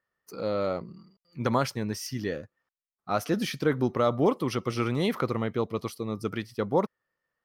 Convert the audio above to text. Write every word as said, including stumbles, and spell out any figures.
э, домашнее насилие. А следующий трек был про аборт, уже пожирнее, в котором я пел про то, что надо запретить аборт.